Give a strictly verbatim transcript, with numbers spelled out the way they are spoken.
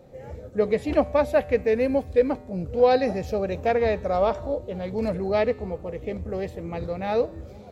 Lo que sí nos pasa es que tenemos temas puntuales de sobrecarga de trabajo en algunos lugares, como por ejemplo es en Maldonado,